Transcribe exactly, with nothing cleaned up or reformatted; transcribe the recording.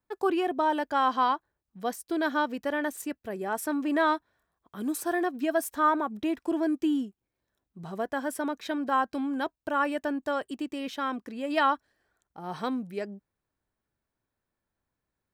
कोरियर्बालकाः वस्तुनः वितरणस्य प्रयासं विना अनुसरणव्यवस्थाम् अप्डेट् कुर्वन्ति, भवतः समक्षं दातुं न प्रायतन्त इति तेषां क्रियया अहं व्यग्रः।